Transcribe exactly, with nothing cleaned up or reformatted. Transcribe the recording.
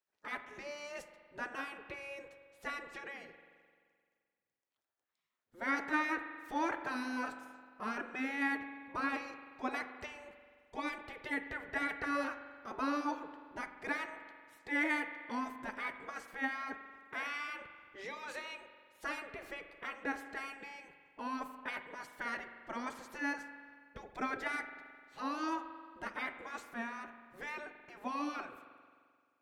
at least the nineteenth century. Weather forecasts are made by collecting quantitative data about the current state of the atmosphere and using scientific understanding of atmospheric processes to project how the atmosphere will evolve.